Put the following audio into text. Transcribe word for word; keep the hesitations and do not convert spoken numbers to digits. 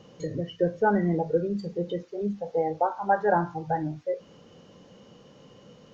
La situazione nella provincia secessionista serba a maggioranza albanese.